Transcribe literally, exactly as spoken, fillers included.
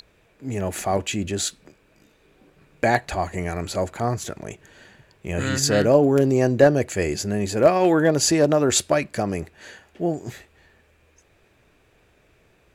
you know, Fauci just back-talking on himself constantly. You know, mm-hmm. he said, oh, we're in the endemic phase. And then he said, oh, we're going to see another spike coming. Well,